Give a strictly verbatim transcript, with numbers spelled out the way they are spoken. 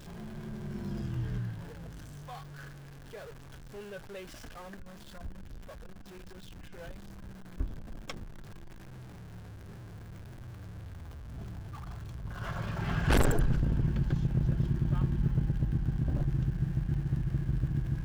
Fuck! Get from the place on my son, fucking Jesus Christ.